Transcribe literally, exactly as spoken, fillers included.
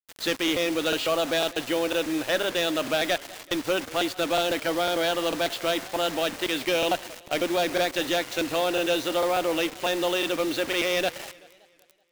Sippy Hand with a shot about to join it and head it down the bagger. In third place, Navona Corona out of the back straight, followed by Ticker's Girl. A good way back to Jackson Tynan as the Dorado Leaf planned the leader from Sippy Hand.